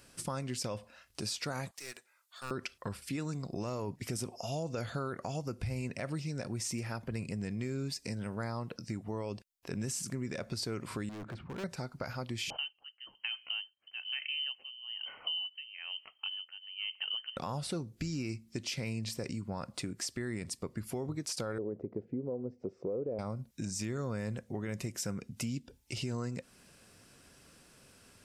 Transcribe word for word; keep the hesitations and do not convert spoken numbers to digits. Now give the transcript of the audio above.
find yourself distracted, hurt, or feeling low because of all the hurt, all the pain, everything that we see happening in the news and around the world, then this is going to be the episode for you, because we're going to talk about how to sh- also be the change that you want to experience. But before we get started, we're going to take a few moments to slow down, zero in. We're going to take some deep healing